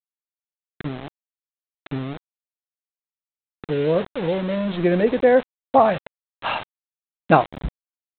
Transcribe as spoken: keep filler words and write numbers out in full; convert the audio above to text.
Four. Oh man, is he going to make it there? Five. Now,